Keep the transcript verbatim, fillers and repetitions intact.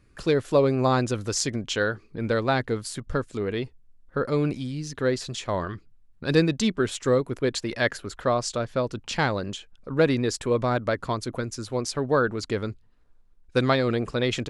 clear flowing lines of the signature, in their lack of superfluity, her own ease, grace, and charm. And in the deeper stroke with which the X was crossed, I felt a challenge, a readiness to abide by consequences once her word was given. Then my own inclination to